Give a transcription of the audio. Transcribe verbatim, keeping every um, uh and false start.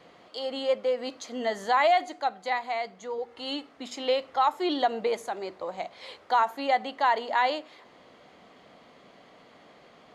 ਏਰੀਏ ਦੇ ਵਿੱਚ ਨਜਾਇਜ਼ ਕਬਜ਼ਾ ਹੈ ਜੋ ਕਿ ਪਿਛਲੇ ਕਾਫੀ ਲੰਬੇ ਸਮੇਂ ਤੋਂ ਹੈ। ਕਾਫੀ ਅਧਿਕਾਰੀ ਆਏ